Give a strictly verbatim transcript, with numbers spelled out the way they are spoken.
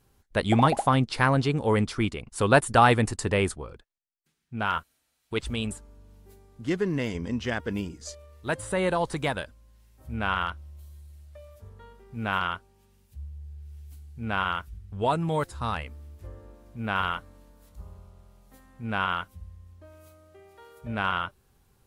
that you might find challenging or intriguing. So let's dive into today's word. Na, which means given name in Japanese. Let's say it all together. Na. Na. Na. One more time. Na. Na. Na.